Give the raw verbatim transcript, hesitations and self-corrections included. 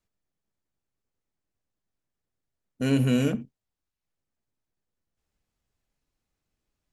Uhum.